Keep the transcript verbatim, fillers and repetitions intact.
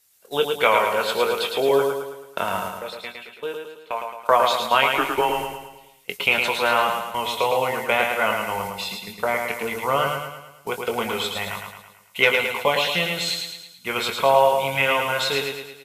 lip guard, that's what it's for. Uh, press against your lip, talk across the microphone. It cancels out most all your background noise. You can practically run with the windows down. If you have any questions, give us a call, email, message.